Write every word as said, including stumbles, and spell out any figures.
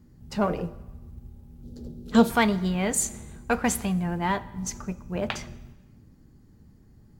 Tony. How funny he is. Of course they know that. His quick wit.